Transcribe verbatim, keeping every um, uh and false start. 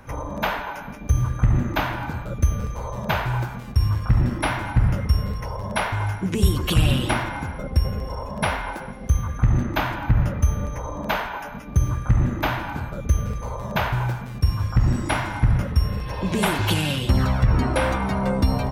B K. B K.